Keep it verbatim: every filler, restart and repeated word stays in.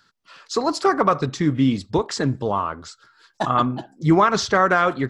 So let's talk about the two B's, books and blogs. Um, you want to start out, you're